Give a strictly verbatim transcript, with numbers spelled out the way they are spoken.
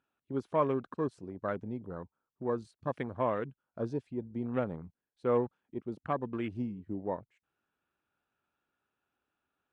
He was followed closely by the Negro, who was puffing hard as if he had been running, so it was probably he who watched.